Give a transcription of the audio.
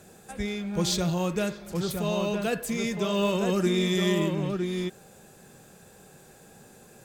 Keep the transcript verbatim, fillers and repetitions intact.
با شهادت رفاقتی داریم.